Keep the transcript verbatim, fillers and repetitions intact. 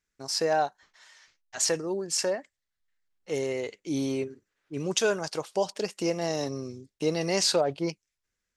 no sea hacer dulce. eh, y, y muchos de nuestros postres tienen, tienen eso aquí.